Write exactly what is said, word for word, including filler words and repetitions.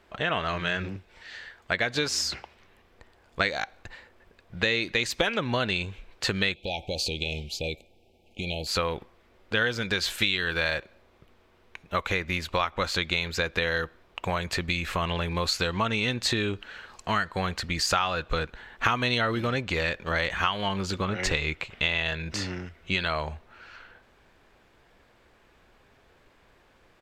I don't know, man. Mm-hmm. Like I just like I, they they spend the money to make blockbuster games, like, you know, so there isn't this fear that, okay, these blockbuster games that they're going to be funneling most of their money into aren't going to be solid, but how many are we going to get, right? How long is it going right. to take? And, mm-hmm. you know,